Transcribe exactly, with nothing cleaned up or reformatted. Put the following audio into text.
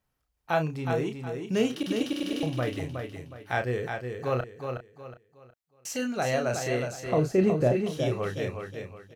आं दिनै नै केजि खम बायदों आरो गला सेन लायालासे खावसे लिटार घि हरदों।